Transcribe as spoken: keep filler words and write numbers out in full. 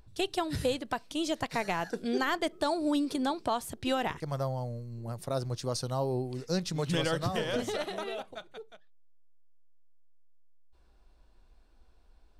O que, que é um peido pra quem já tá cagado? Nada é tão ruim que não possa piorar. Quer mandar uma, uma frase motivacional ou antimotivacional? Melhor que essa.